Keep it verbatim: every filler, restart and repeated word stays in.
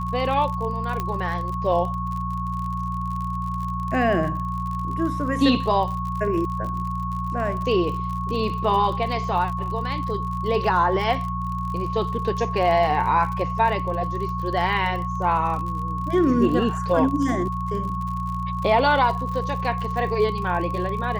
però con un argomento. Eh, giusto per tipo la vita. Dai. Sì, tipo, che ne so, argomento legale, quindi tutto ciò che ha a che fare con la giurisprudenza, io non diritto. Niente. E allora tutto ciò che ha a che fare con gli animali, che l'animale